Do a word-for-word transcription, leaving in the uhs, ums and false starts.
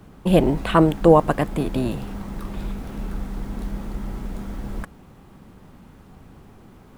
เห็นทำตัวปกติดี